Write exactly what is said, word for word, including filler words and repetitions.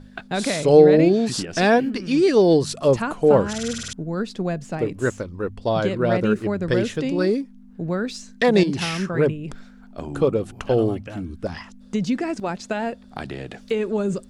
Okay, Souls you ready? Yes. and eels, of Top course. Top five worst websites. The Griffin replied Get rather ready for impatiently. The roasting. Worse Any than Tom Brady. Oh, could have told like that. you that. Did you guys watch that? I did. It was